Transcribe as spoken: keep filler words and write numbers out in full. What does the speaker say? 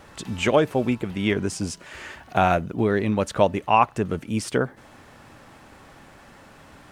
joyful week of the year. This is, uh, we're in what's called the octave of Easter.